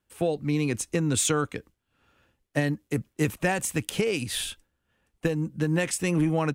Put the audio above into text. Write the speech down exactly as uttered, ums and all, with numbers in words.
fault, meaning it's in the circuit. And if if that's the case, then the next thing we want to